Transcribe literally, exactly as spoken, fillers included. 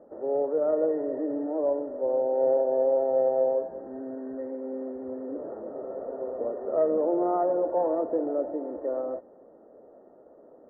المغضوب عليهم ولا الضالين واسألهم عن القرية التي كانت